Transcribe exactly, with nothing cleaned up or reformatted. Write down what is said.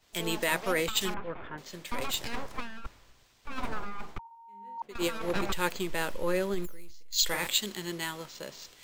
and evaporation or concentration. In this video, we'll be talking about oil and grease extraction and analysis,